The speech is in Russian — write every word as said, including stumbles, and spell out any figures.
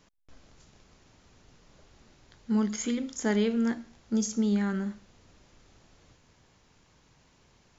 мультфильм царевна несмеяна